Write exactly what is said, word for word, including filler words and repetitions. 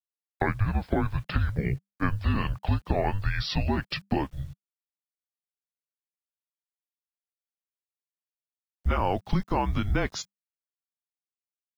Identify the table, and then click on the Select button. Now click on the Next